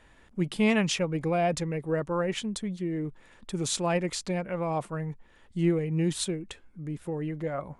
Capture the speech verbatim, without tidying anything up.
We can and shall be glad to make reparation to you to the slight extent of offering you a new suit before you go.